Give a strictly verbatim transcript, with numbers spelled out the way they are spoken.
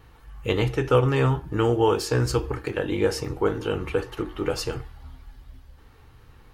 En este torneo no hubo descenso porque la liga se encuentra en reestructuración.